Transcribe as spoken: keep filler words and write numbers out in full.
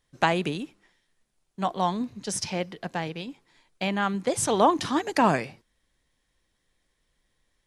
baby, not long, just had a baby. And um, that's a long time ago.